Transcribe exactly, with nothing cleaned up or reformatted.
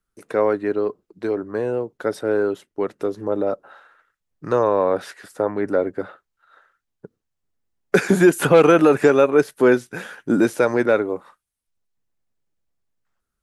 El Caballero de Olmedo, Casa de dos puertas, mala. No, es que está muy larga. Sí, estaba re larga la respuesta. Está muy largo.